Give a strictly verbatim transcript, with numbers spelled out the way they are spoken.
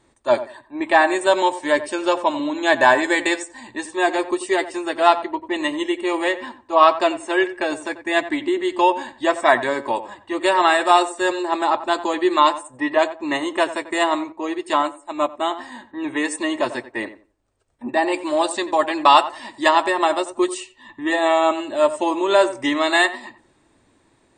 तक। Mechanism of reactions of ammonia derivatives, इसमें अगर कुछ रिएक्शंस अगर आपकी बुक में नहीं लिखे हुए तो आप कंसल्ट कर सकते हैं पीटीबी को या फेडरर को, क्योंकि हमारे पास हम अपना कोई भी मार्क्स डिडक्ट नहीं कर सकते, हम कोई भी चांस हम अपना वेस्ट नहीं कर सकते। देन एक मोस्ट इंपॉर्टेंट बात, यहाँ पे हमारे पास कुछ फॉर्मूलाज गिवन है